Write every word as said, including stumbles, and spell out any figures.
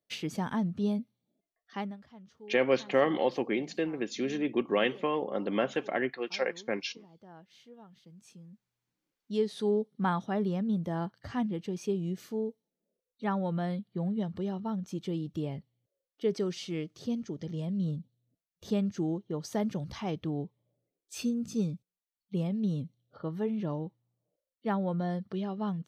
驶向岸边，还能看出 Java's term also coincident with usually good rainfall and the massive agriculture expansion. 耶稣满怀怜悯地看着这些渔夫，让我们永远不要忘记这一点。这就是天主的怜悯。天主有三种态度：亲近、怜悯和温柔。让我们不要忘